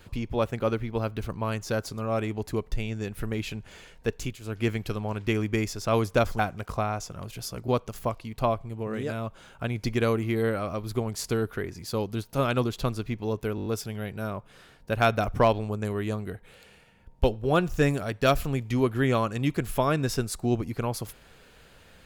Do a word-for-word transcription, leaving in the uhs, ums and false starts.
people. I think other people have different mindsets and they're not able to obtain the information that teachers are giving to them on a daily basis. I was definitely at in a class and I was just like, what the fuck are you talking about right yep. now? I need to get out of here. I, I was going stir crazy. So there's ton- I know there's tons of people out there listening right now that had that problem when they were younger. But one thing I definitely do agree on, and you can find this in school, but you can also